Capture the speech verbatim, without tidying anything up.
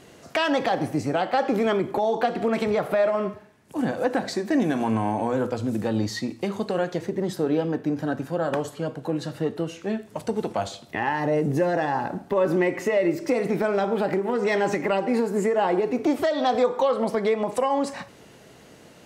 Κάνε κάτι στη σειρά, κάτι δυναμικό, κάτι που να έχει ενδιαφέρον. Ωραία, εντάξει, δεν είναι μόνο ο έρωτας με την Καλύση. Έχω τώρα και αυτή την ιστορία με την θανατηφόρα αρρώστια που κόλλησα φέτος. Ε, αυτό που το πας. Άρε Τζόρα, πώς με ξέρεις. Ξέρεις τι θέλω να ακούς ακριβώς για να σε κρατήσω στη σειρά. Γιατί τι θέλει να δει ο κόσμος στο Game of Thrones.